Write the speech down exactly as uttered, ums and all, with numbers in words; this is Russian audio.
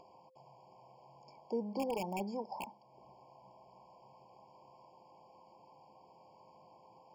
Ты дура, Надюха.